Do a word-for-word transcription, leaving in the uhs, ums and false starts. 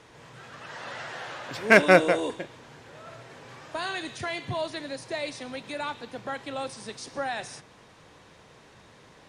Ooh. Finally, the train pulls into the station. We get off the Tuberculosis Express.